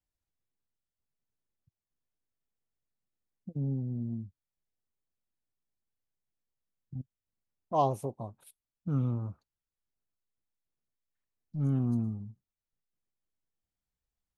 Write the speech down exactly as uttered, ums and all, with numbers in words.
うん。ああ、そうか。うん。うん。